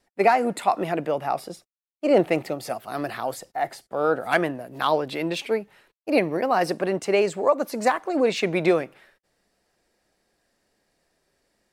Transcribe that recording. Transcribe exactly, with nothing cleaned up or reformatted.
The guy who taught me how to build houses, he didn't think to himself, I'm a house expert or I'm in the knowledge industry. He didn't realize it, but in today's world, that's exactly what he should be doing.